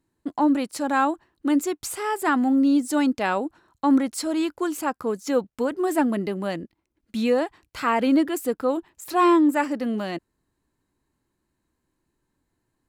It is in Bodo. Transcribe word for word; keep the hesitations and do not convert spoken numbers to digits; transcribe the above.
अमृतसराव मोनसे फिसा जामुंनि जइन्टआव अमृतसरी कुलचाखौ जोबोद मोजां मोनदोंमोन। बियो थारैनो गोसोखौ स्रां जाहोदोंमोन।